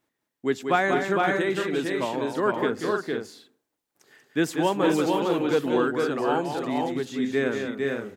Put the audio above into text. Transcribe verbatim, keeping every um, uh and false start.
which by our interpretation is called Dorcas. Dorcas. This woman was full of good works and alms deeds which she did.